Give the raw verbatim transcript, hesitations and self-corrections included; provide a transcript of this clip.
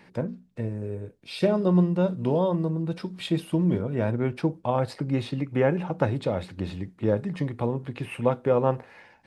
Ee, şey anlamında, doğa anlamında çok bir şey sunmuyor. Yani böyle çok ağaçlık, yeşillik bir yer değil. Hatta hiç ağaçlık, yeşillik bir yer değil. Çünkü Palamutbükü sulak bir alan